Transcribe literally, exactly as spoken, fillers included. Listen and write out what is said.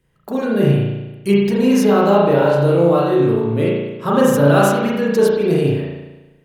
कुल नहीं, इतनी ज़्यादा ब्याज दरों वाले लोन में हमें ज़रा सी भी दिलचस्पी नहीं है।